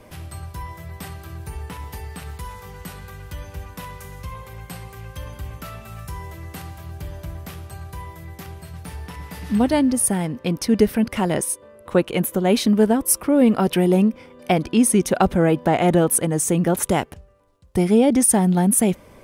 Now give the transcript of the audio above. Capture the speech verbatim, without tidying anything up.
Modern design in two different colors, quick installation without screwing or drilling, and easy to operate by adults in a single step. The rear design line safe.